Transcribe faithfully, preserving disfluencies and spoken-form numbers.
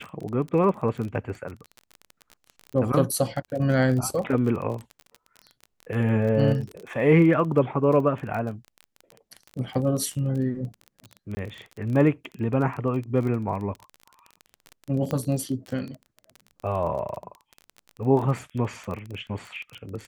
وجاوبت غلط خلاص انت هتسأل بقى. لو تمام. اخترت صح هكمل عادي صح؟ كمل اه آه، مم. فايه هي اقدم حضارة بقى في العالم؟ الحضارة السومرية. ماشي. الملك اللي بنى حدائق بابل المعلقة؟ نبوخذ نصر التاني. اه نبوخذ نصر مش نصر عشان بس